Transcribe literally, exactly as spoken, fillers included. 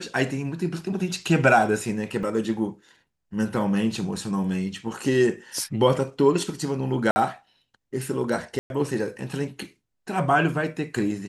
Aí tem muita, tem muita gente quebrada, assim, né? Quebrada, eu digo, mentalmente, emocionalmente, porque Sim. bota toda a expectativa num lugar, esse lugar quebra, ou seja, entra em cri- trabalho vai ter crise,